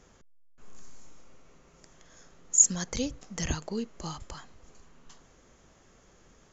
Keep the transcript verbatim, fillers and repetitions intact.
смотреть дорогой папа